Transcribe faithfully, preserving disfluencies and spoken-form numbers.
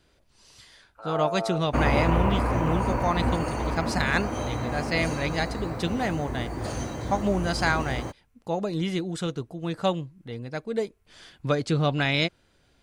Do đó cái trường hợp này em muốn đi muốn có con hay không thì phải đi khám sản để người ta xem, đánh giá chất lượng trứng này một này, hormone ra sao này, có bệnh lý gì u xơ tử cung hay không để người ta quyết định. Vậy trường hợp này ấy,